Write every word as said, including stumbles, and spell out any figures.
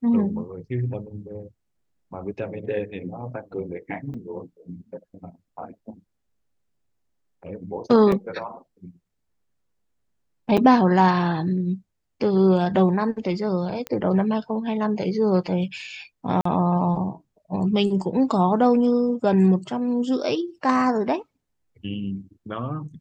Ừ. Thường mọi người thiếu vitamin D, mà vitamin D thì nó tăng cường đề kháng của mình, phải phải bổ sung thêm Ừ, cái đó. thấy bảo là ừm, từ đầu năm tới giờ ấy, từ đầu năm hai không hai lăm tới giờ thì ờ, ờ, mình cũng có đâu như gần một trăm rưỡi ca rồi đấy. Ừ, đó